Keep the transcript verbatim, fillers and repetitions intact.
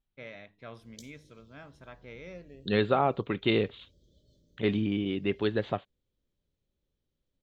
É, que é os ministros, né? Será que é ele? Exato, porque ele, depois dessa